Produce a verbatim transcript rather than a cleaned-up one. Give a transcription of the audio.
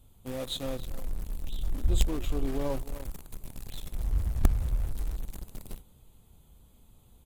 on the outside. This works really well.